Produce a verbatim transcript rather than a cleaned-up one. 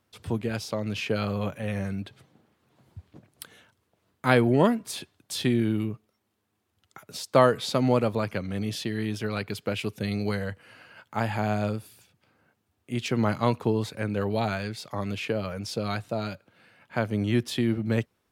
multiple guests on the show, and I want to start somewhat of like a mini series or like a special thing where I have each of my uncles and their wives on the show. And so I thought having you two make